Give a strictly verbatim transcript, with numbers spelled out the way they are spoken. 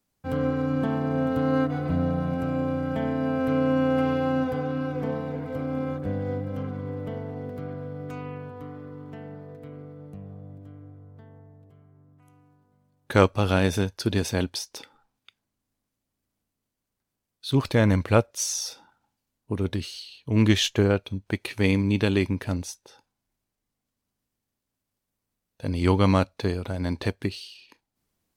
Körperreise zu dir selbst. Such dir einen Platz, wo du dich ungestört und bequem niederlegen kannst. Deine Yogamatte oder einen Teppich